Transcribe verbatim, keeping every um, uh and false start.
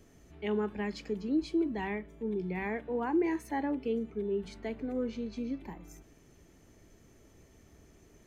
É uma prática de intimidar, humilhar ou ameaçar alguém por meio de tecnologias digitais.